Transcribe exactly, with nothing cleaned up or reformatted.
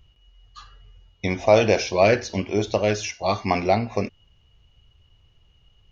Im Fall der Schweiz und Österreichs sprach man lang von